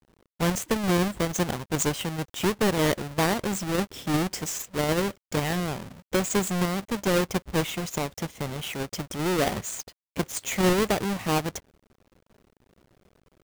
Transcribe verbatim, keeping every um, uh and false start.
Once the moon forms an opposition with Jupiter, that is your cue to slow down. This is not the day to push yourself to finish your to-do list. It's true that you have a